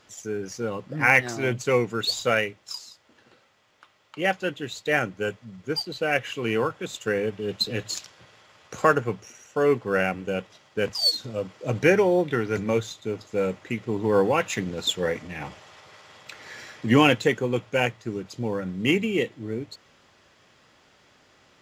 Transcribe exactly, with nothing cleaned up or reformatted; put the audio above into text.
So accidents, no. oversights. You have to understand that this is actually orchestrated. It's it's part of a program that that's a, a bit older than most of the people who are watching this right now. If you want to take a look back to its more immediate roots,